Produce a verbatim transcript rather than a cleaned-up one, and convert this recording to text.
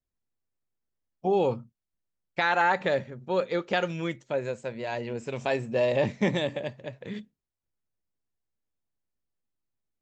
Pô, caraca, pô, eu quero muito fazer essa viagem, você não faz ideia.